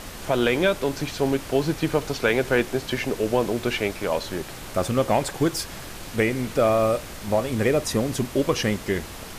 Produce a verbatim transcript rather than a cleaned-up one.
verlängert und sich somit positiv auf das Längenverhältnis zwischen Ober- und Unterschenkel auswirkt. Also nur ganz kurz, wenn, der, wenn in Relation zum Oberschenkel